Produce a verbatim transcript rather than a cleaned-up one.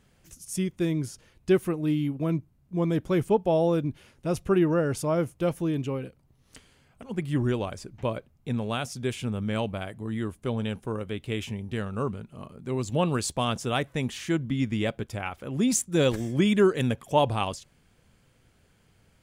see things differently when when they play football, and that's pretty rare. So I've definitely enjoyed it. I don't think you realize it, but in the last edition of the Mailbag, where you were filling in for a vacationing Darren Urban, uh, there was one response that I think should be the epitaph, at least the leader in the clubhouse.